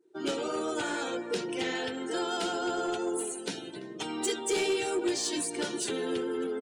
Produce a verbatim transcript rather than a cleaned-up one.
Blow out the candles. Today your wishes come true.